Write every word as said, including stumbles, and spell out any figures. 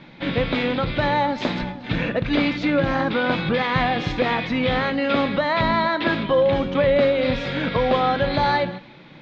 If you know best, at least you have a blast at the annual Babbitt boat race. Oh, what a life!